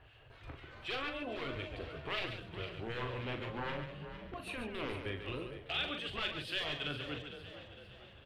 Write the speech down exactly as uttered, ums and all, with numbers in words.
Johnny Worthington, president of Roar Omega Roar. What's your name, Big Blue? I would just like to say that as a